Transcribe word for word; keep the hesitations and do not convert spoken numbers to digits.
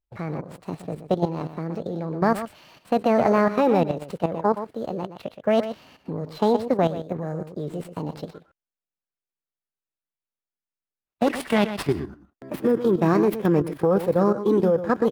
panels. Tesla's billionaire founder Elon Musk said they'll allow homeowners to go off the electric grid and will change the way the world uses energy. Extract two. A smoking ban has come into force at all indoor public